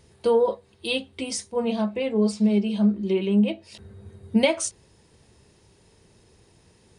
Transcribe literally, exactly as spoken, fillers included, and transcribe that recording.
तो एक टीस्पून यहाँ पे रोज़मेरी हम ले लेंगे। नेक्स्ट